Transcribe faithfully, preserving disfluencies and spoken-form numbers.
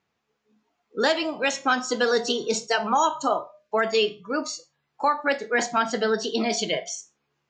Living responsibility is the motto for the group's corporate responsibility initiatives.